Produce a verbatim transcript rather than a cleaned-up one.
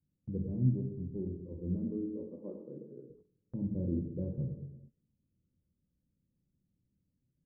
The band was composed of the members of the Heartbreakers, Tom Petty's backup.